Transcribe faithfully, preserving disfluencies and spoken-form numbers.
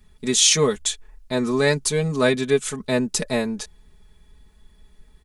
It is short, and the lantern lighted it from end to end.